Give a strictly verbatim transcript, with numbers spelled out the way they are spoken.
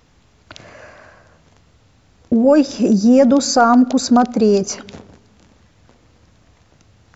Ой, еду самку смотреть.